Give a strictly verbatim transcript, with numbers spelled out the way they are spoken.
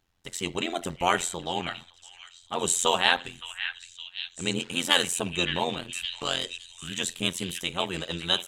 Like, see, Woody went to Barcelona. I was so happy. I mean, he, he's had some good moments, but you just can't seem to stay healthy, and, and that's